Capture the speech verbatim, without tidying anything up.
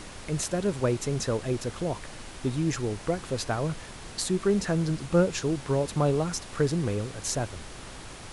Instead of waiting till eight o'clock, the usual breakfast hour, Superintendent Birchall brought my last prison meal at seven.